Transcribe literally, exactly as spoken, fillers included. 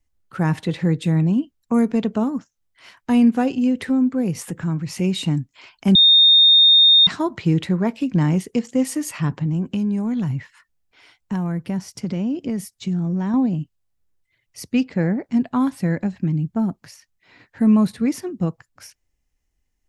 crafted her journey, or a bit of both? I invite you to embrace the conversation and help you to recognize if this is happening in your life. Our guest today is Jill Lowy, speaker and author of many books. Her most recent books